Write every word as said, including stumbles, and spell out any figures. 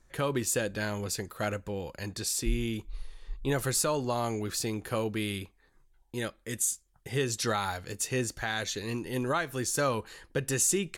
Kobe set down was incredible. And to see, you know, for so long we've seen Kobe, you know, it's his drive, it's his passion, and, and rightfully so. But to see